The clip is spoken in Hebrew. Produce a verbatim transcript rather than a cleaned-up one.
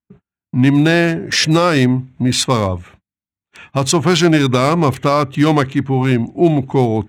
נמנה שניים מספריו. הצופה שנרדם, הפתעת יום הכיפורים ומקורותיו,